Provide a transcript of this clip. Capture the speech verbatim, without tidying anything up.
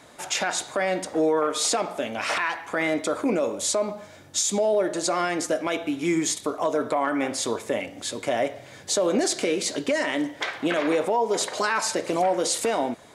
chest print or something, a hat print, or who knows, some smaller designs that might be used for other garments or things, okay? So in this case, again, you know, we have all this plastic and all this film.